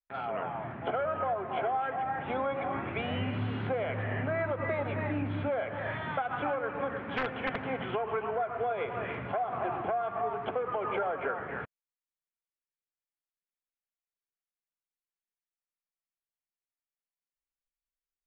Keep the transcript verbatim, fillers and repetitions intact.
Turbocharged Buick V six. Little bitty V six. About two hundred fifty-two cubic inches over in the left lane. Puffed and puffed with a turbocharger.